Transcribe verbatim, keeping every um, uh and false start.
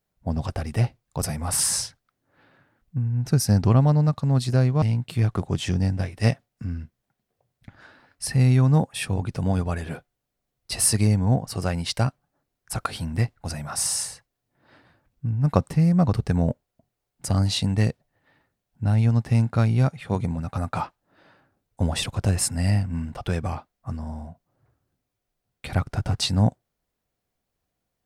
物語でございます。うん、そうですね。ドラマの中の時代はせんきゅうひゃくごじゅうねんだいで、うん、西洋の将棋とも呼ばれるチェスゲームを素材にした作品でございます。なんかテーマがとても斬新で、内容の展開や表現もなかなか面白かったですね。うん、例えば、あの、キャラクターたちの